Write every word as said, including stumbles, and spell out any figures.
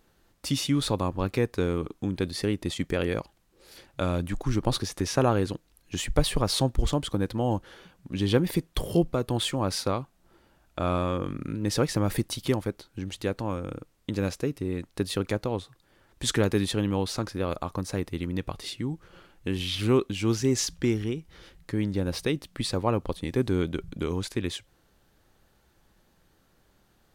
T C U sort d'un bracket euh, où une tête de série était supérieure. Euh, du coup, je pense que c'était ça la raison. Je suis pas sûr à cent pour cent parce qu'honnêtement, j'ai jamais fait trop attention à ça. Euh, mais c'est vrai que ça m'a fait tiquer en fait. Je me suis dit, attends, euh, Indiana State est tête de série quatorze. Puisque la tête de série numéro cinq, c'est-à-dire Arkansas, a été éliminée par T C U, jo- j'osais espérer que Indiana State puisse avoir l'opportunité de, de, de hoster les